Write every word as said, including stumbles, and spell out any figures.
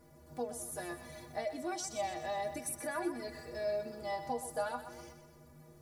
w Polsce. I właśnie tych skrajnych postaw